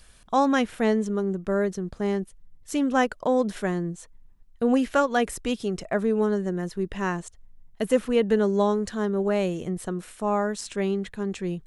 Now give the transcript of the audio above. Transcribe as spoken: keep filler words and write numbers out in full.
All my friends among the birds and plants seemed like old friends, and we felt like speaking to every one of them as we passed, as if we had been a long time away in some far, strange country.